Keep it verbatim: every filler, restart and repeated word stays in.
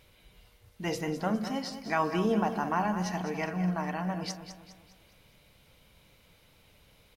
Desde entonces, Gaudí y Matamala desarrollaron una gran amistad.